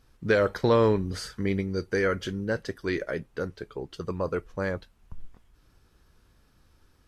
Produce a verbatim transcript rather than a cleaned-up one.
They are clones, meaning that they are genetically identical to the mother plant.